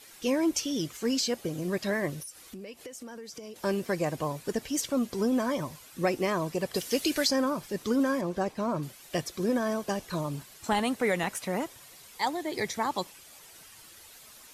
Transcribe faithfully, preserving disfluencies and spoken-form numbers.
Guaranteed free shipping and returns. Make this Mother's Day unforgettable with a piece from Blue Nile. Right now, get up to fifty percent off at Blue Nile dot com. That's Blue Nile dot com. Planning for your next trip? Elevate your travel